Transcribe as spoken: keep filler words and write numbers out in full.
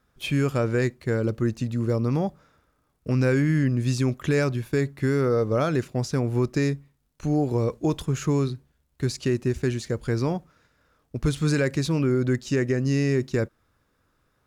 avec euh, la politique du gouvernement. On a eu une vision claire du fait que euh, voilà, les Français ont voté pour euh, autre chose que ce qui a été fait jusqu'à présent. On peut se poser la question de, de qui a gagné, qui a...